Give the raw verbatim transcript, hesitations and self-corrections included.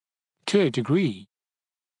To a degree.